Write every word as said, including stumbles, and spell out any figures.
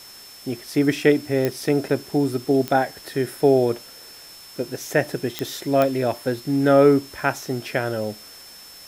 You can see the shape here. Sinclair pulls the ball back to Ford, but the setup is just slightly off. There's no passing channel